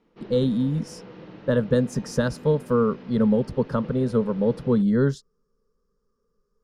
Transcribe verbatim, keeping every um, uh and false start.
A Es that have been successful for, you know, multiple companies over multiple years,